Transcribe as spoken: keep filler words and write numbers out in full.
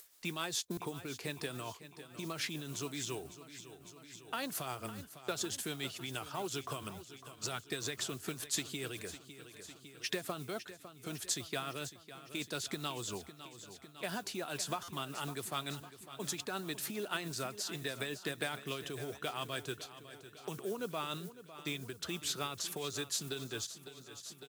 Die meisten Kumpel kennt er noch, die Maschinen sowieso. Einfahren, das ist für mich wie nach Hause kommen, sagt der sechsundfünfzigjährige. Stefan Böck, fünfzig Jahre, geht das genauso. Er hat hier als Wachmann angefangen und sich dann mit viel Einsatz in der Welt der Bergleute hochgearbeitet und ohne Bahn den Betriebsratsvorsitzenden des